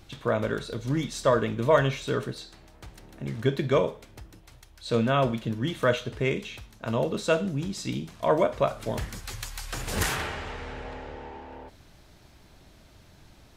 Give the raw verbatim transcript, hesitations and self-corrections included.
the parameters of restarting the varnish surface, and you're good to go. So now we can refresh the page, and all of a sudden we see our web platform.